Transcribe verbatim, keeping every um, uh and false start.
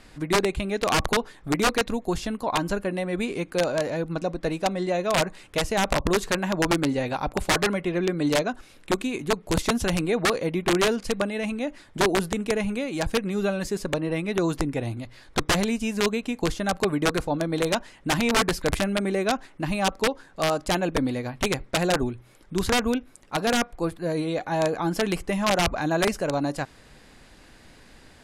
Video देखेंगे तो आपको वीडियो के थ्रू क्वेश्चन को आंसर करने में भी एक आ, मतलब तरीका मिल जाएगा और कैसे आप अप्रोच करना है वो भी मिल जाएगा। आपको फर्दर मटेरियल भी मिल जाएगा, क्योंकि जो क्वेश्चंस रहेंगे वो एडिटोरियल से बने रहेंगे जो उस दिन के रहेंगे, या फिर न्यूज एनालिसिस से बने रहेंगे जो उस दिन के रहेंगे। तो पहली चीज होगी कि क्वेश्चन आपको वीडियो के फॉर्म में मिलेगा, ना ही वो डिस्क्रिप्शन में मिलेगा, ना ही आपको चैनल पे मिलेगा। ठीक है, पहला रूल। दूसरा रूल, अगर आप ये आंसर लिखते हैं और आप एनालाइज करवाना चाहते